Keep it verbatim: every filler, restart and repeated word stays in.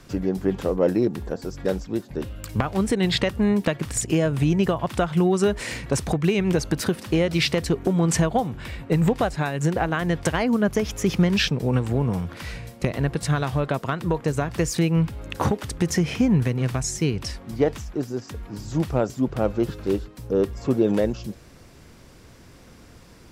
die den Winter überleben. Das ist ganz wichtig. Bei uns in den Städten, da gibt es eher weniger Obdachlose. Das Problem, das betrifft eher die Städte um uns herum. In Wuppertal sind alleine dreihundertsechzig Menschen ohne Wohnung. Der Ennepetaler Holger Brandenburg, der sagt deswegen, guckt bitte hin, wenn ihr was seht. Jetzt ist es super, super wichtig, äh, zu den Menschen